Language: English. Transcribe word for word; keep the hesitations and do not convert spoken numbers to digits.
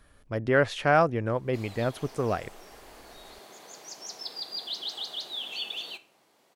My dearest child, your note made me dance with delight.